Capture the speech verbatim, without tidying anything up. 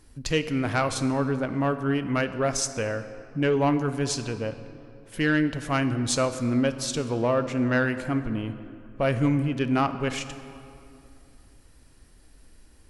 had taken the house in order that Marguerite might rest there, no longer visited it, fearing to find himself in the midst of a large and merry company, by whom he did not wish to